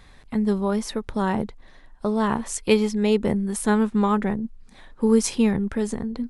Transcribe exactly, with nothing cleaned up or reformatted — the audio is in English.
And the voice replied, "Alas, it is Mabon, the son of Modron, who is here imprisoned."